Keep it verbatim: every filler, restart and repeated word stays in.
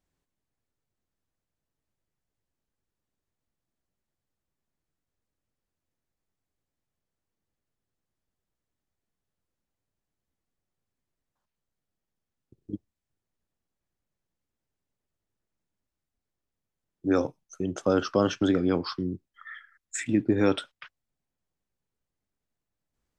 Ja, auf jeden Fall. Spanische Musik habe ich auch schon viel gehört.